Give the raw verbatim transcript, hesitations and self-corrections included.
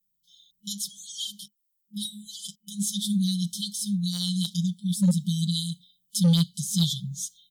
it's more like you're reacting in such a way that takes away the other person's ability to make decisions.